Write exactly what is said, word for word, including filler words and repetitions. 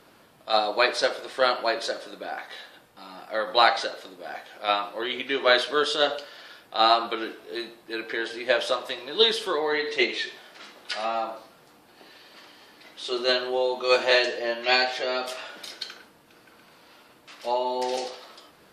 uh, white set for the front, white set for the back, uh, or black set for the back. Um, or you can do it vice versa, um, but it, it, it appears that you have something, at least for orientation. Um, so then we'll go ahead and match up all